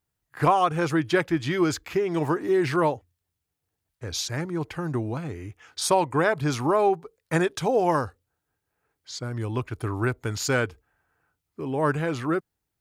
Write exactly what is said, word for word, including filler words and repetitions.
God has rejected you as king over Israel." As Samuel turned away, Saul grabbed his robe, and it tore. Samuel looked at the rip and said, "The Lord has ripped